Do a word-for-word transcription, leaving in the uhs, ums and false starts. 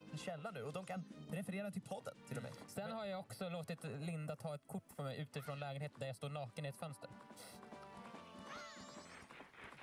en källa nu och de kan referera till podden till och med. Sen Men... har jag också låtit Linda ta ett kort för mig utifrån lägenheten där jag står naken i ett fönster.